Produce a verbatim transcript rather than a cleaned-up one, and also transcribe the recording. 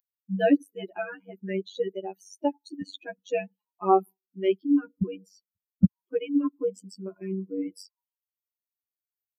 Note that I have made sure that I've stuck to the structure of making my points, putting my points into my own words,